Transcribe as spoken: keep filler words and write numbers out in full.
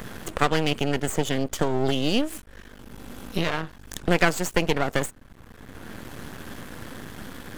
probably making the decision to leave. Yeah. Like, I was just thinking about this.